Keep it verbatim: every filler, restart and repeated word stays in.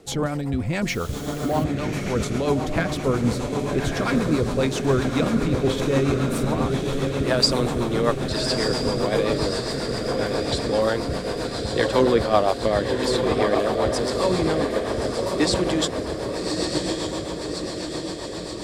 Surrounding New Hampshire, long known for its low tax burdens, it's trying to be a place where young people stay and thrive. You have someone from New York just here for a wedding or uh, exploring. They're totally caught off guard. They're just here and everyone says, oh, you know, this would do